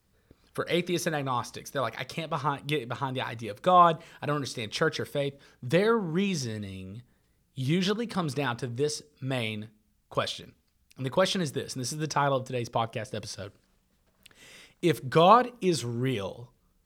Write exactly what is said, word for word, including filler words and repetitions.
For atheists and agnostics, they're like, I can't behind, get behind the idea of God. I don't understand church or faith. Their reasoning usually comes down to this main question. And the question is this, and this is the title of today's podcast episode. If God is real,